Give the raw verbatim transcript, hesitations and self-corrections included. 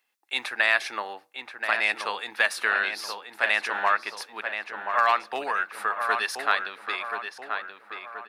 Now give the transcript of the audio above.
international, international financial investors, financial, financial markets would, financial markets are on board for, for this kind of big, for this kind of big.